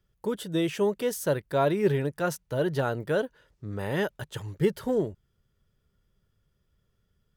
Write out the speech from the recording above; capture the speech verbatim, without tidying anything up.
कुछ देशों के सरकारी ऋण का स्तर जानकर मैं अचंभित हूँ।